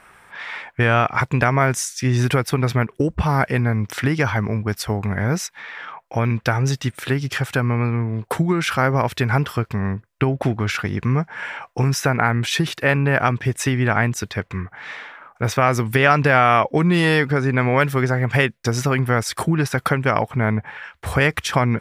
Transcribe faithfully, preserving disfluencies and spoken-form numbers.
Wir hatten damals die Situation, dass mein Opa in ein Pflegeheim umgezogen ist. Und da haben sich die Pflegekräfte mit einem Kugelschreiber auf den Handrücken Doku geschrieben, um es dann am Schichtende am P C wieder einzutippen. Das war also während der Uni quasi in einem Moment, wo wir gesagt haben, hey, das ist doch irgendwas Cooles, da können wir auch ein Projekt schon